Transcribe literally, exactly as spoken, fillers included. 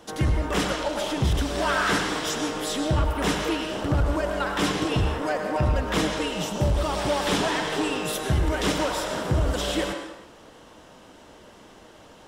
Stepping but the ocean's too wide, sweeps you off your feet, blood red like a beat, red rum and rubies, woke up off rap keys, breakfast on the ship.